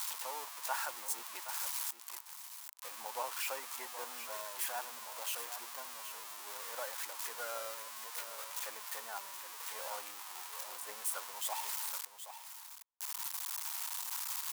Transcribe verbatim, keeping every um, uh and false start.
التطور بتاعها بيزيد جدا. الموضوع شيق جدا فعلا، الموضوع شيق جدا. وايه رأيك لو كده ممكن نتكلم تاني عن ال إيه آي وازاي نستخدمه صح.